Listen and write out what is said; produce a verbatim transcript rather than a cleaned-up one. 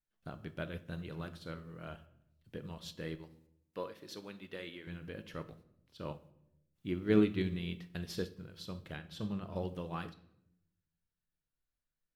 that'd be better. Then your legs are uh, a bit more stable. But if it's a windy day, you're in a bit of trouble. So you really do need an assistant of some kind, someone that holds the lights.